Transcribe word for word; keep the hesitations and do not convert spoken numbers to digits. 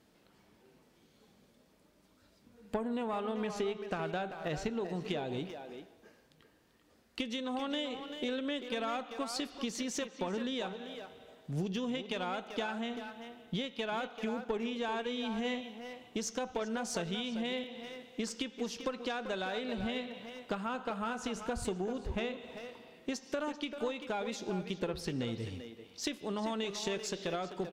पढ़ने वालों में से एक तादाद ऐसे लोगों की आ गई कि जिन्होंने इल्मे किरात को सिर्फ किसी से पढ़ लिया, वुजूह किरात क्या है, ये किरात क्यों पढ़ी जा रही है, इसका पढ़ना सही है, इसकी पुष्ट पर क्या दलाइल है, कहां कहां से इसका सबूत है, इस तरह की कोई काविश उनकी तरफ से नहीं रही। सिर्फ उन्होंने एक शेख से किरात को